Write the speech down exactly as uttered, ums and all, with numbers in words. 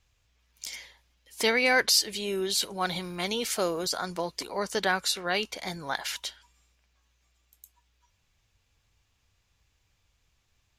Thiriart's views won him many foes on both the orthodox right and left.